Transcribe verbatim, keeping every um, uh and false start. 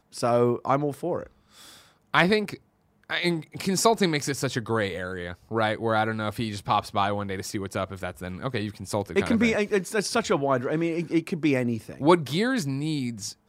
So I'm all for it. I think and consulting makes it such a gray area, right? Where I don't know if he just pops by one day to see what's up. If that's then okay, you've consulted. It can be. It's, it's such a wide. I mean, it, it could be anything. What Gears needs